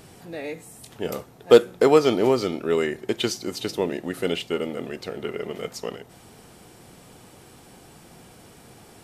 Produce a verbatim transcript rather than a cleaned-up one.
Nice. Yeah, but it wasn't. It wasn't really. It just. It's just when we we finished it and then we turned it in, and that's when it